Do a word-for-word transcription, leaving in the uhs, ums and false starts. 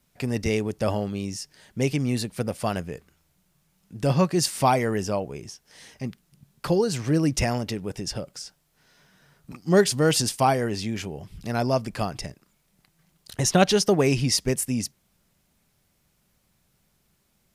in the day with the homies, making music for the fun of it. The hook is fire as always, and Cole is really talented with his hooks. Merc's verse is fire as usual, and I love the content. It's not just the way he spits these